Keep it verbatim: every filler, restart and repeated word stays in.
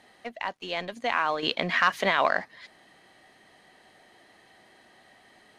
At the end of the alley in half an hour.